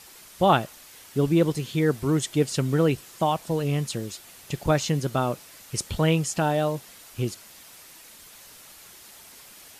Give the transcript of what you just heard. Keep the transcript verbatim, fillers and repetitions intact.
But you'll be able to hear Bruce give some really thoughtful answers to questions about his playing style, his